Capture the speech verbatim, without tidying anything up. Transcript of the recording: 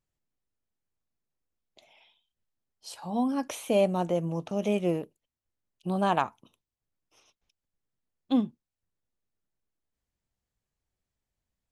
小学生まで戻れるのなら、うん。